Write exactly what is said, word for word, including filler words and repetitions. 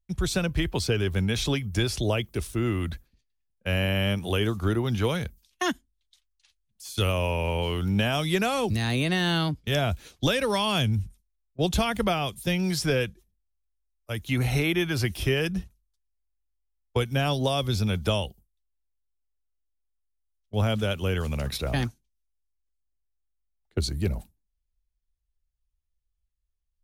percent of people say they've initially disliked the food and later grew to enjoy it. Huh. So now you know. Now you know. Yeah. Later on, we'll talk about things that like you hated as a kid, but now love as an adult. We'll have that later in the next hour. Okay. Because, you know,